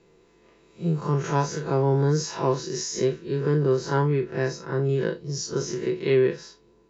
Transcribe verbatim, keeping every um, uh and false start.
In contrast, the government's house is safe even though some repairs are needed in specific areas.